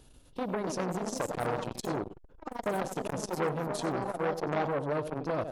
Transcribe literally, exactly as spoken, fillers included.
He brings in this psychology too. One has to consider him too, for it's a matter of life and death.